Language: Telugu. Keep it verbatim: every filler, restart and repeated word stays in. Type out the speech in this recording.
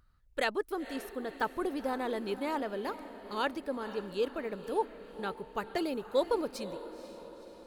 ప్రభుత్వం తీసుకున్న తప్పుడు విధానాల నిర్ణయాల వల్ల ఆర్థిక మాంద్యం ఏర్పడడంతో నాకు పట్టలేని కోపమొచ్చింది.